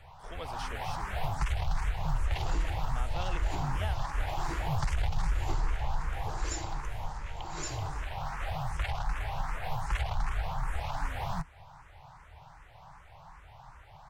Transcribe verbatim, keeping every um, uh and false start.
התחום הזה של המעבר לפנייה